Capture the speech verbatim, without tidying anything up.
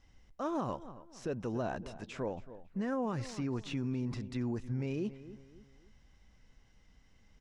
"Oh," said the lad to the troll, "now I see what you mean to do with me."